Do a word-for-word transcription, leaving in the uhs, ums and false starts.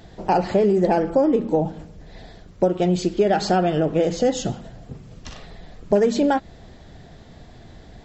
al gel hidroalcohólico, porque ni siquiera saben lo que es eso. Podéis imaginar